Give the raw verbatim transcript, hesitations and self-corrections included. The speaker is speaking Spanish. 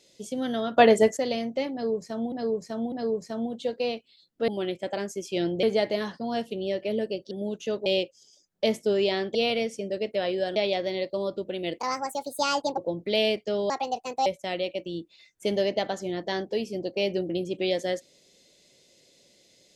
No me parece excelente, me gusta, mu- me gusta, mu- me gusta mucho que, pues, como en esta transición de ya tengas como definido qué es lo que quieres mucho de estudiante quieres, siento que te va a ayudar a ya tener como tu primer trabajo así oficial, tiempo completo, aprender tanto de esta área que a ti siento que te apasiona tanto y siento que desde un principio ya sabes